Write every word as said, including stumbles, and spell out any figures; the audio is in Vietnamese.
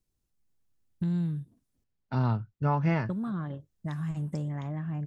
Ừ, Ờ, ngon ha. đúng rồi, là hoàn tiền lại là hoàn